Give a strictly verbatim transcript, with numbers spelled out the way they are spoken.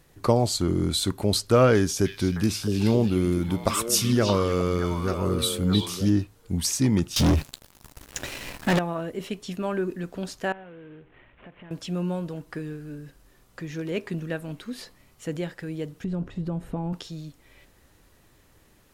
Quand ce, ce constat et cette décision de, de partir euh, vers ce métier ou ces métiers? Alors effectivement, le, le constat, euh, ça fait un petit moment donc, euh, que je l'ai, que nous l'avons tous. C'est-à-dire qu'il y a de plus en plus d'enfants qui,